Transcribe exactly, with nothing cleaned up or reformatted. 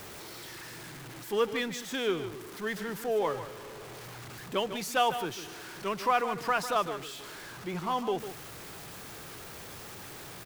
Philippians two, three through four. Don't be selfish. Don't try to impress others. Be humble.